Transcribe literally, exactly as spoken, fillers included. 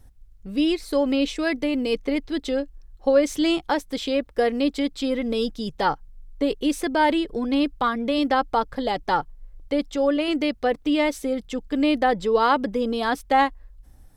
वीर सोमेश्वर दे नेतृत्व च होयसलें हस्तक्षेप करने च चिर नेईं कीता ते इस बारी उ'नें पांड्यें दा पक्ख लैता ते चोलें दे परतियै सिर चुक्कने दा जोआब देने आस्तै